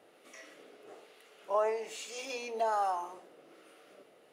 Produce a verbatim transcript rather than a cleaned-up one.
おいしいな。